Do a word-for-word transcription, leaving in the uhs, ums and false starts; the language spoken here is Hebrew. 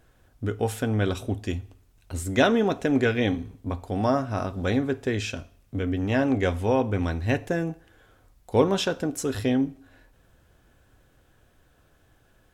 באופן מלאכותי. אז גם אם אתם גרים בקומה ה-ארבעים ותשע בבניין גבוה במנהטן, כל מה שאתם צריכים